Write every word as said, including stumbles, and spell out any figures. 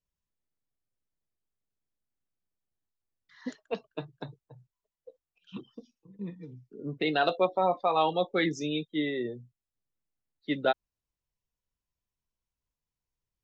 Não tem nada pra fa- falar uma coisinha que, que dá.